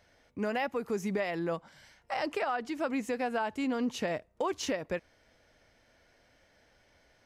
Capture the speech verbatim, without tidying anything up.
Non è poi così bello. E anche oggi Fabrizio Casati non c'è, o c'è per...